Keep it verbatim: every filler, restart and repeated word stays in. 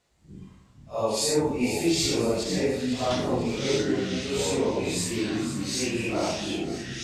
El seu difícil accés fa que el nivell de puntuació dels fills sigui baix.